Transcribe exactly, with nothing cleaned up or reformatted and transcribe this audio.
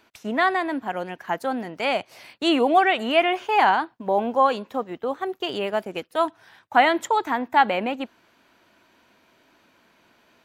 비난하는 발언을 가졌는데 이 용어를 이해를 해야 멍거 인터뷰도 함께 이해가 되겠죠? 과연 초단타 매매기